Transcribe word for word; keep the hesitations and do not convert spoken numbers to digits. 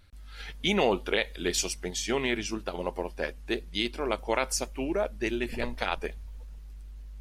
Inoltre le sospensioni risultavano protette dietro la corazzatura delle fiancate.